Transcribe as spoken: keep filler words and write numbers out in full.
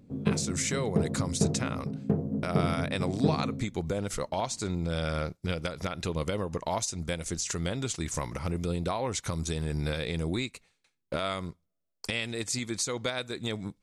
massive show when it comes to town. Uh, and a lot of people benefit. Austin, uh, no, that's not until November, but Austin benefits tremendously from it. one hundred million dollars comes in in, uh, in a week. Um, and it's even so bad that, you know,